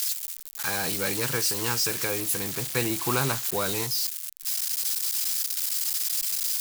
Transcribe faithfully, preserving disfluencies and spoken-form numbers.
hay varias reseñas acerca de diferentes películas, las cuales